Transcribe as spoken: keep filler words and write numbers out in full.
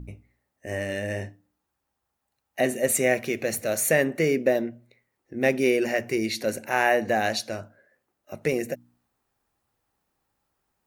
Ez, ez jelképezte a szentélyben megélhetést, az áldást, a, a pénzt.